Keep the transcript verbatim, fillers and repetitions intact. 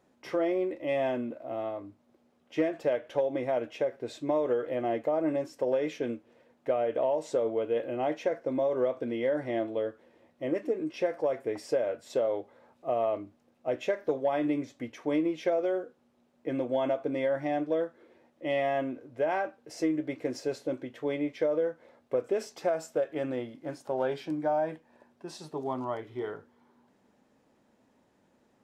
Trane and um, Gentech told me how to check this motor, and I got an installation guide also with it, and I checked the motor up in the air handler, and it didn't check like they said. So um, I checked the windings between each other in the one up in the air handler, and that seemed to be consistent between each other. But this test that in the installation guide, this is the one right here.